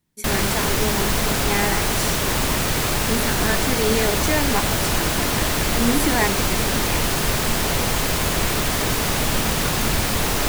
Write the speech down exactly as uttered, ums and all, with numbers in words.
喜欢找这种甜鸭来吃，没想到这里也有这么好吃的甜鸭，我很喜欢吃甜鸭。